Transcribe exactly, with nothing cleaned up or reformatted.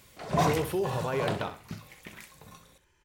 شوفو ہوائی اڈا